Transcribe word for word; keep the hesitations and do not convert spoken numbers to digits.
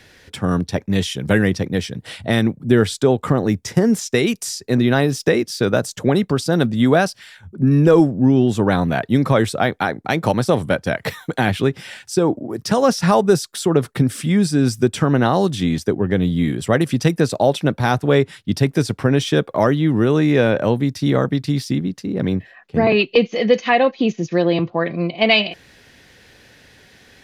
term technician, veterinary technician. And there are still currently ten states in the United States, so that's twenty percent of the U S. No rules around that. You can call yourself, I, I, I can call myself a vet tech, actually. So tell us how this sort of confuses the terminologies that we're going to use, right? If you take this alternate pathway, you take this apprenticeship, are you really a L V T, R V T, C V T? I mean, right. You... It's the title piece is really important. And I